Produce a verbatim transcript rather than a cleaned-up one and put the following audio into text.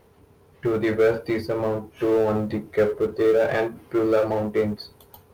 To the west these amount to on the Capoterra and Pulla mountains.